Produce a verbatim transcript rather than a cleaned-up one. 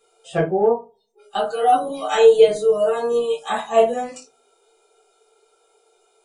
شكور. أكره أن يزورني أحد